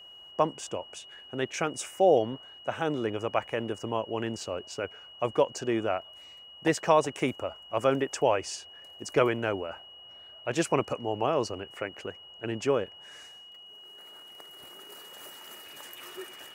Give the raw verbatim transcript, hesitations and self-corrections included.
bump stops, and they transform the handling of the back end of the Mark one Insight. So I've got to do that. This car's a keeper. I've owned it twice. It's going nowhere. I just want to put more miles on it, frankly, and enjoy it.